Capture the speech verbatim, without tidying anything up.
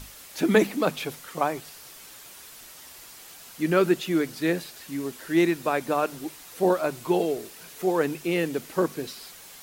to make much of Christ. You know that you exist. You were created by God for a goal, for an end, a purpose.